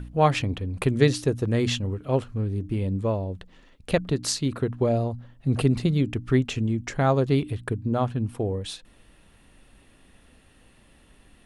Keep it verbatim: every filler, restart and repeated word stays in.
Washington, convinced that the nation would ultimately be involved, kept its secret well and continued to preach a neutrality it could not enforce.